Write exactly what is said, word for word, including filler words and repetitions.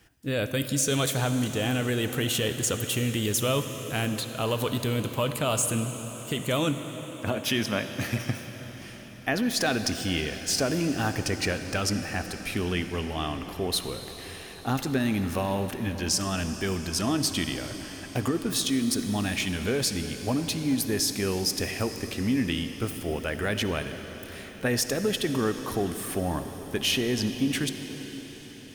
Yeah, thank you so much for having me, Dan. I really appreciate this opportunity as well. And I love what you're doing with the podcast, and keep going. Oh, cheers, mate. As we've started to hear, studying architecture doesn't have to purely rely on coursework. After being involved in a design and build design studio, a group of students at Monash University wanted to use their skills to help the community before they graduated. They established a group called Forum that shares an interest